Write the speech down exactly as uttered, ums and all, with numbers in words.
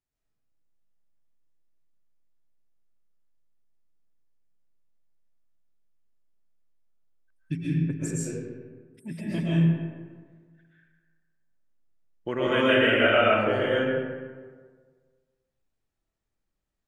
Puro Puro denigrar a la denigrar a la mujer. mujer.